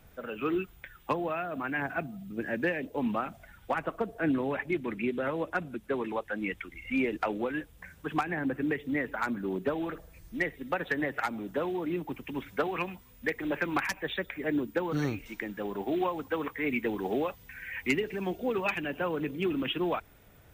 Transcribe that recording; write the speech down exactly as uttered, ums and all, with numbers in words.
الرجل هو معناها أب من أباء الأمة، واعتقد أنه وحديد بورقيبة هو أب الدولة الوطنية التونسية الأول. مش معناها ما ثماش ناس عملوا دور، ناس برشا ناس عملوا دور يمكن تطلس دورهم، لكن ما ثم حتى شك في أنه الدور الرئيسي كان دوره هو والدور القيادي دوره هو. لذلك لما نقولوا احنا توا نبنيو المشروع